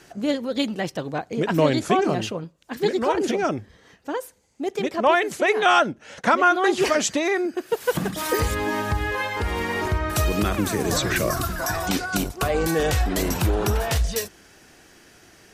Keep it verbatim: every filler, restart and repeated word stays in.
Wir reden gleich darüber. Mit Ach, neun wir Fingern. Ja schon. Ach, wir Mit neun Fingern. Schon. Was? Mit dem Mit neun Finger. Fingern. Kann Mit man nicht verstehen. Guten Abend, verehrte Zuschauer. Die, die eine Million.